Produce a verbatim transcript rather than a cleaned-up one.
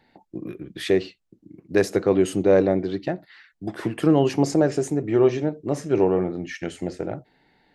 şey destek alıyorsun değerlendirirken. Bu kültürün oluşması meselesinde biyolojinin nasıl bir rol oynadığını düşünüyorsun mesela?